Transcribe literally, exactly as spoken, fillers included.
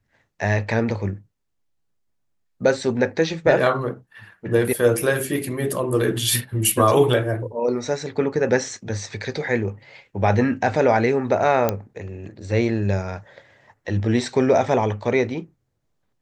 آه الكلام ده كله. بس وبنكتشف بقى يا في عم، ده في هتلاقي فيه كمية أندر إيدج مش بس معقولة يعني. هو المسلسل كله كده، بس بس فكرته حلوة. وبعدين قفلوا عليهم بقى ال... زي ال... البوليس كله قفل على القرية دي.